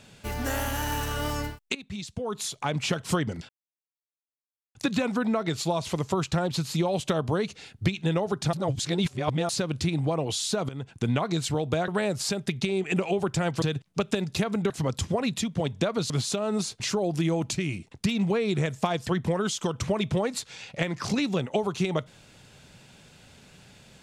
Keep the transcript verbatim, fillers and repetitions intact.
A P Sports, I'm Chuck Freeman. The Denver Nuggets lost for the first time since the All-Star break, beaten in overtime seventeen one oh seven. The Nuggets rolled back. Durant sent the game into overtime for it, but then Kevin Durant from a twenty-two point deficit. The Suns controlled the O T. Dean Wade had five three-pointers, scored twenty points, and Cleveland overcame a